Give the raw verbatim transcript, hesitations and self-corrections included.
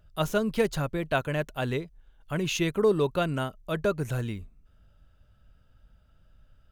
असंख्य छापे टाकण्यात आले आणि शेकडो लोकांना अटक झाली.